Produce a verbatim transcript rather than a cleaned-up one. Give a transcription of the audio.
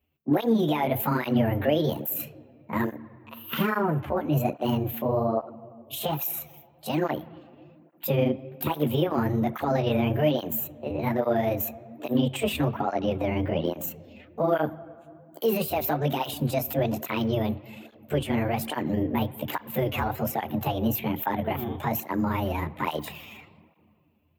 When you go to find your ingredients, um, how important is it then for chefs generally to take a view on the quality of their ingredients? In other words, the nutritional quality of their ingredients? Or is a chef's obligation just to entertain you and put you in a restaurant and make the food colourful so I can take an Instagram photograph and post it on my uh, page?